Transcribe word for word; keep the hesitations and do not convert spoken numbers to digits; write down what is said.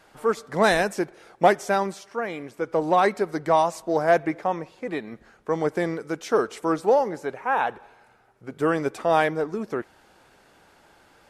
At first glance, it might sound strange that the light of the gospel had become hidden from within the church for as long as it had during the time that Luther.